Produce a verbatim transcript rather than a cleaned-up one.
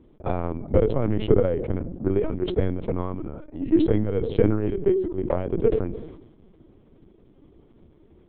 Um, but I just want to make sure that I kind of really understand the phenomena. You're saying that it's generated basically by the different